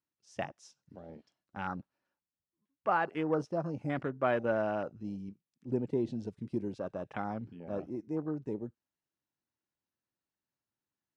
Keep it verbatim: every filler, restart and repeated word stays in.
sets. Right. Um, but it was definitely hampered by the the limitations of computers at that time. Yeah. Uh, it, they were they were